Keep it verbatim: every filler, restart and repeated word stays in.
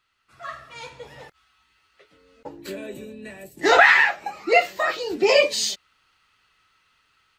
You fucking bitch!